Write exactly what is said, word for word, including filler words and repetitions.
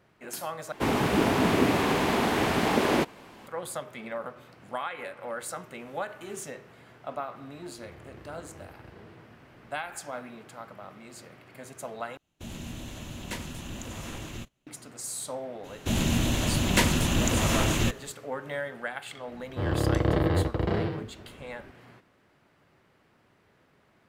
The song is like throw something or riot or something. What is it about music that does that? That's why we need to talk about music, because it's a language. It speaks to the soul. It speaks to us that just ordinary, rational, linear, scientific sort of language can't